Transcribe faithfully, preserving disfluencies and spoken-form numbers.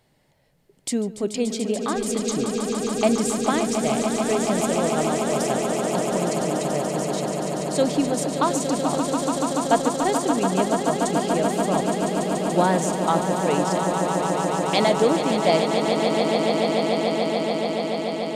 to potentially answer to. And despite that, President Cyril Ramaphosa appointed him to that position. So he was asked about, but the person we never got to hear from was Arthur Fraser. And I don't think that